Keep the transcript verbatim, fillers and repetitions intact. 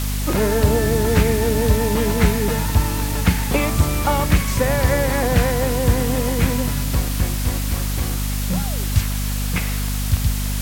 It's absurd.